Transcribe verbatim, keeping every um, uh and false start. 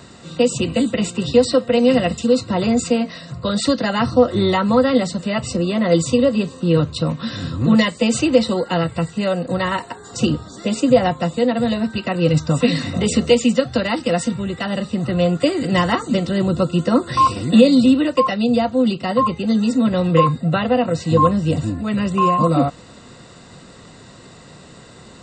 Tesis del prestigioso premio del Archivo Hispalense con su trabajo La moda en la sociedad sevillana del siglo dieciocho. Una tesis de su adaptación, una sí, tesis de adaptación, ahora me lo voy a explicar bien esto, sí. de su tesis doctoral que va a ser publicada recientemente, nada, dentro de muy poquito, y el libro que también ya ha publicado que tiene el mismo nombre. Bárbara Rosillo, buenos días. Buenos días. Hola.